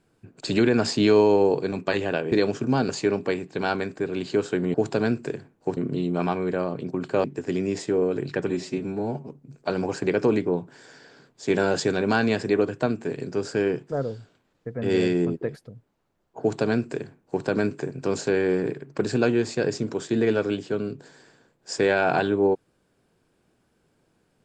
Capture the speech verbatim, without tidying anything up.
Si yo hubiera nacido en un país árabe, sería musulmán, nacido en un país extremadamente religioso y mi- justamente, ju- mi mamá me hubiera inculcado desde el inicio el catolicismo, a lo mejor sería católico. Si hubiera nacido en Alemania, sería protestante. Entonces, Claro, depende del eh, contexto. justamente, justamente. Entonces, por ese lado yo decía, es imposible que la religión sea algo